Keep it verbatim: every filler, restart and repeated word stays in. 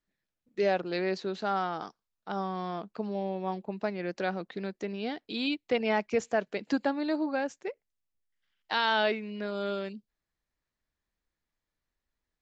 de darle besos a, a como a un compañero de trabajo que uno tenía y tenía que estar... pe- ¿Tú también lo jugaste? Ay, no.